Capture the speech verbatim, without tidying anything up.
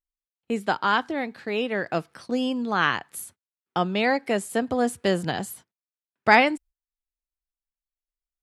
He's the author and creator of Clean Lats, America's Simplest Business. Brian's